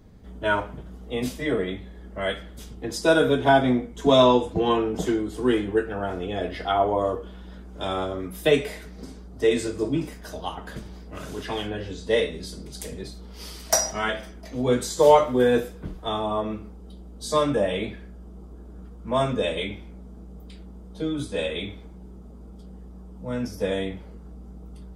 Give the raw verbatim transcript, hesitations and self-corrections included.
Now, in theory, right, instead of it having twelve, one, two, three written around the edge, our um, fake days of the week clock, right, which only measures days in this case, all right, would start with um, Sunday, Monday, Tuesday, Wednesday,